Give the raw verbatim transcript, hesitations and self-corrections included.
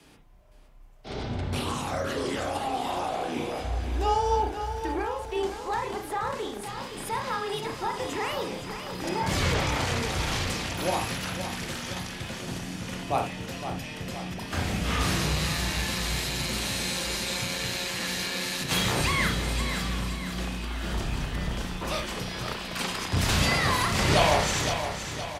No! The room's being flooded with zombies. Somehow we need to flood the drain. Wow. Vale, vale, vale.